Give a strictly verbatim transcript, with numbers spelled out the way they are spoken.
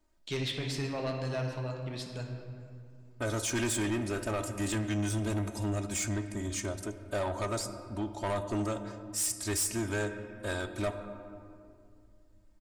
Gelişmek istediğim alan neler falan gibisinden. Berat şöyle söyleyeyim, zaten artık gecem gündüzüm benim bu konuları düşünmekle geçiyor artık. Yani o kadar bu konu hakkında stresli ve e, plan